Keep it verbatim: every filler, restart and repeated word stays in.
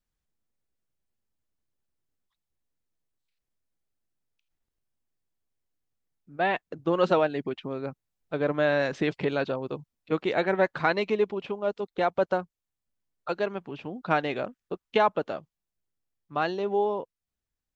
मैं दोनों सवाल नहीं पूछूंगा अगर मैं सेफ खेलना चाहूँ तो। क्योंकि अगर मैं खाने के लिए पूछूंगा तो क्या पता, अगर मैं पूछूं खाने का तो क्या पता, मान ले वो